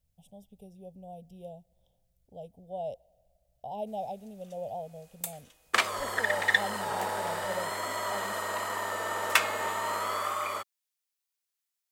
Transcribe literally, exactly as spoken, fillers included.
nationals because you have no idea, like, what, I know, I didn't even know what All-American meant. Before,